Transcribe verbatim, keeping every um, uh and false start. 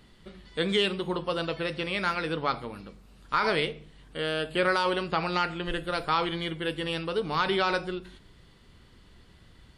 எங்கே இருந்து கொடுப்பது என்ற பிரச்சனையை நாங்கள் எதிர்பார்க்க வேண்டும். ஆகவே கேரளாவிலும் தமிழ்நாட்டிலும் இருக்கிற காவிரி நீர் பிரச்சனை என்பது மாறி காலத்தில்